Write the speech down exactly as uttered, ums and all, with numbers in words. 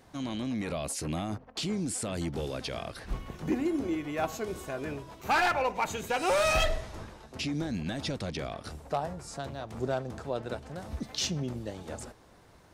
Ananın mirasına kim sahip olacak? Bilinmir yaşın senin. Harap olup başın senin. Kime ne çatacak? Dayın sana buranın kvadratına iki mindən yazar.